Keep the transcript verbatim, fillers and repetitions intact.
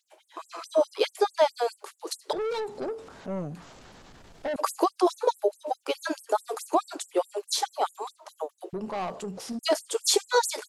그래서 예전에는 그 뭐지 똠양꿍? 어. 어 그것도 한 번 먹어보긴 했는데 나는 그거는 좀 영 취향이 안 맞더라고. 뭔가 좀 국에서 좀 신맛이